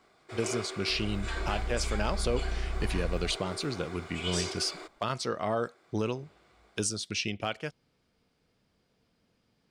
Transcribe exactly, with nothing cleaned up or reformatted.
Business Machine podcast for now. So if you have other sponsors that would be willing to sponsor our little Business Machine podcast,